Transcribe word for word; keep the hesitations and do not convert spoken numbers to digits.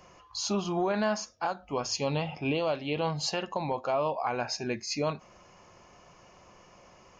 Sus buenas actuaciones le valieron ser convocado a la selección.